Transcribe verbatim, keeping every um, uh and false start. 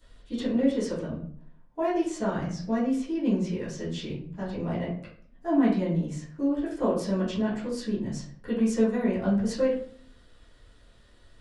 She took notice of them. "Why these sighs? Why these heavings here?" said she, patting my neck. "Oh, my dear niece, who would have thought so much natural sweetness could be so very unpersuadable?"